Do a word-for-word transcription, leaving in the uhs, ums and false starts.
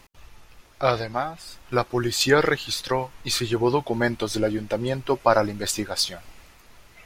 Además, la policía registró y se llevó documentos del ayuntamiento para la investigación.